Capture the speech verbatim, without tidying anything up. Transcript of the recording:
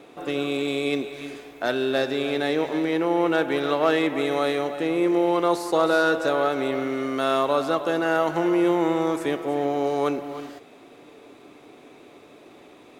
الذين يؤمنون بالغيب ويقيمون الصلاة ومما رزقناهم ينفقون